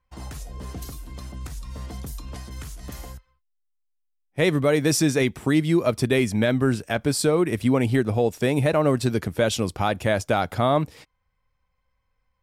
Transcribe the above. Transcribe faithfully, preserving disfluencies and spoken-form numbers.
Hey everybody, this is a preview of today's members episode. If you want to hear the whole thing, head on over to the confessionals podcast dot com.